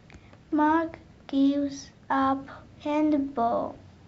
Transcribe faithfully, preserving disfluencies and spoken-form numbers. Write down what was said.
Mark gives up handball.